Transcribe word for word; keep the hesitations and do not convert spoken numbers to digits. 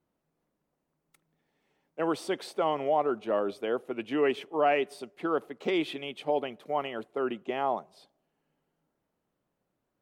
There were six stone water jars there for the Jewish rites of purification, each holding twenty or thirty gallons.